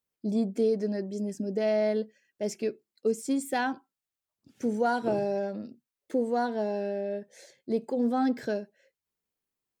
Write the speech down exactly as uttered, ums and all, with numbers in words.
l'idée de notre business model, parce que aussi ça, pouvoir, euh, pouvoir euh, les convaincre